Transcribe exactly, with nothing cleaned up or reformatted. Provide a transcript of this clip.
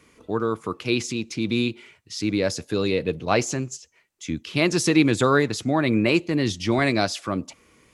reporter for K C T V, the C B S affiliated licensed to Kansas City, Missouri. This morning, Nathan is joining us from